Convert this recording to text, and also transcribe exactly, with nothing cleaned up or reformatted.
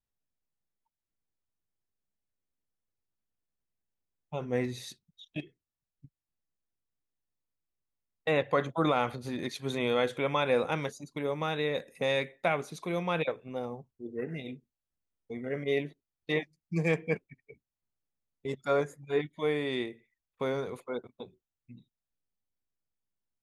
Ah, mas. É, pode burlar. Tipo assim, eu escolhi amarelo. Ah, mas você escolheu amarelo. É, tá, você escolheu amarelo. Não, foi vermelho. Foi vermelho. Então, esse daí foi. Foi, foi...